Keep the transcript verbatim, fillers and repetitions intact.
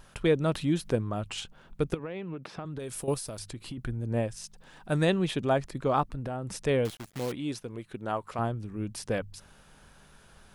We had not used them much, but the rain would someday force us to keep in the nest, and then we should like to go up and down stairs with more ease than we could now climb the rude steps.